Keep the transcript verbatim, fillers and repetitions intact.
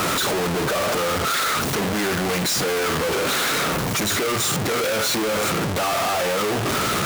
totally got the, the weird links there, but just go, go to F C F dot I O